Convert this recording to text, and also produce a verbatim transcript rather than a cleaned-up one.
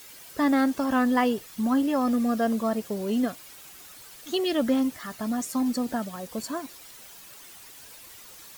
स्थानान्तरणलाई मैले अनुमोदन गरेको होइन। के मेरो ब्याङ्क खातामा सम्झौता भएको छ?